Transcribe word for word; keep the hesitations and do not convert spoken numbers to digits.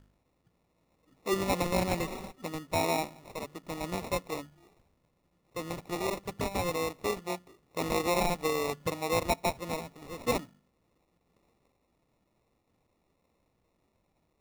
Hoy en la mañana les comentaba un ratito en la mesa que, que me inscribí a este tema de lo del Facebook con la idea de promover la paz en la organización.